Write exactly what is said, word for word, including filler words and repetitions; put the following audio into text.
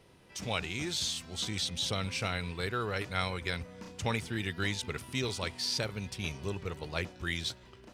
twenties. We'll see some sunshine later. Right now, again, twenty-three degrees, but it feels like seventeen. A little bit of a light breeze